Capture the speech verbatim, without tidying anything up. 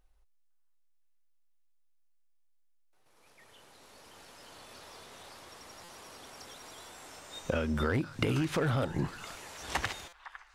A great day for hunting.